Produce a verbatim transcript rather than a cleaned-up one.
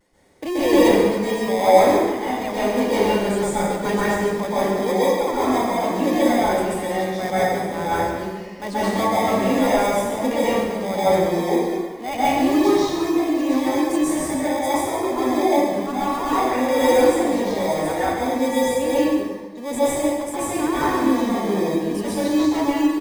Primeiro, é uma representação que mais se pode hoje, uma forma de realista, né? A gente vai acompanhar aqui, mas de uma forma de relação com o outro, né? É uma chama de não precisa ser proposta com o outro, uma liderança religiosa, é a forma de exercício de você aceitar a religião do outro. Isso a gente também